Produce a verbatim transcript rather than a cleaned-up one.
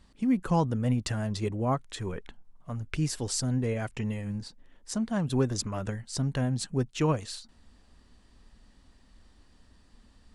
He recalled the many times he had walked to it on the peaceful Sunday afternoons, sometimes with his mother, sometimes with Joyce.